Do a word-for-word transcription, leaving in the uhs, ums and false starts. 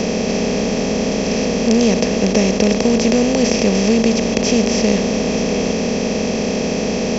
Нет, дай только у тебя мысли выбить птицы.